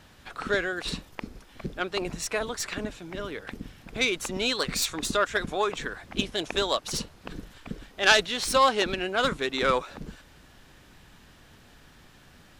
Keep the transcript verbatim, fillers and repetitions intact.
critters. And I'm thinking, this guy looks kind of familiar. Hey, it's Neelix from Star Trek Voyager, Ethan Phillips. And I just saw him in another video